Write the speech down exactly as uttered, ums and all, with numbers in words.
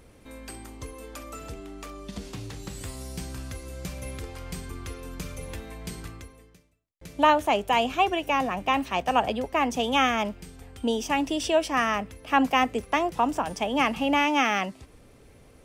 เราใส่ใจให้บริการหลังการขายตลอดอายุการใช้งานมีช่างที่เชี่ยวชาญทำการติดตั้งพร้อมสอนใช้งานให้หน้างาน